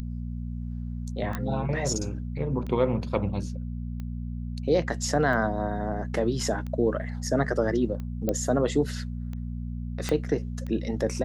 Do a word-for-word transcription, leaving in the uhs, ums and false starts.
يعني ما هي بس ال... هي البرتغال منتخب مهزأ. هي كانت سنة كبيسة على الكورة، يعني سنة كانت غريبة. بس أنا بشوف فكرة ال- أنت